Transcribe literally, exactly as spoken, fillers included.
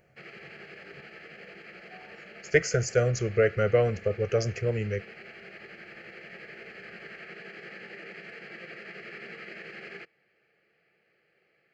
Sticks and stones will break my bones, but what doesn't kill me make...